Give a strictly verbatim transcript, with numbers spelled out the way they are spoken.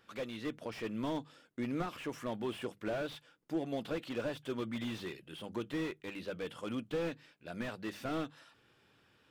organiser prochainement une marche au flambeau sur place pour montrer qu'il reste mobilisé. De son côté, Elisabeth Renoutet, la mère défunt,